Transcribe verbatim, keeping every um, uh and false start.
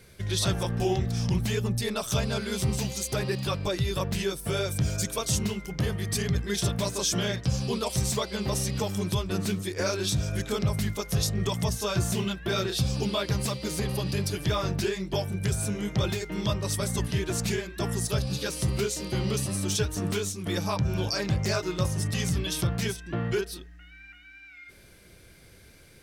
einfach Punkt. Und während ihr nach einer Lösung sucht, ist dein Date grad bei ihrer B F F. Sie quatschen und probieren, wie Tee mit Milch statt Wasser schmeckt. Und auch sie strugglen, was sie kochen sollen, denn sind wir ehrlich. Wir können auf viel verzichten, doch Wasser ist unentbehrlich. Und mal ganz abgesehen von den trivialen Dingen, brauchen wir's zum Überleben, Mann, das weiß doch jedes Kind. Doch es reicht nicht erst zu wissen, wir müssen's zu schätzen wissen. Wir haben nur eine Erde, lass uns diese nicht vergiften, bitte.